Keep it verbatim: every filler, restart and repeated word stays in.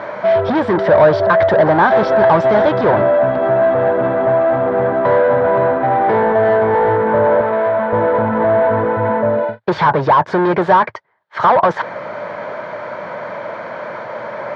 Hier sind für euch aktuelle Nachrichten aus der Region. Ich habe Ja zu mir gesagt. Frau aus